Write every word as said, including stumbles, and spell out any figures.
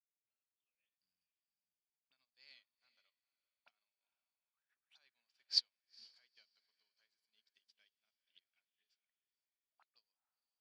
なので、なんだろう、あの最後のセクションに書いてあったことを大切に生きていきたいなっていう感じですね。あと、